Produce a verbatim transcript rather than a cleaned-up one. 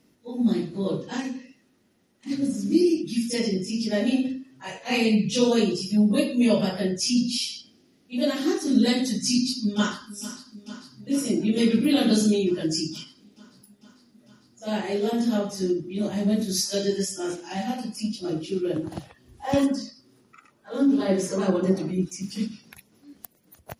Oh my God, I I was really gifted in teaching. I mean, I, I enjoy it. If you wake me up, I can teach. Even I had to learn to teach math. Listen, you may be brilliant, doesn't mean you can teach. So I learned how to, you know, I went to study this math. I had to teach my children. And along the line, I discovered I wanted to be a teacher.